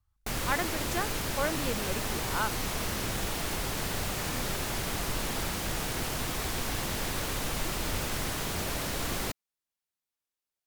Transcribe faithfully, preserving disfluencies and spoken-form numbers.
அடம் பிடிச்சா குழந்தைய நீ அடிக்கியா?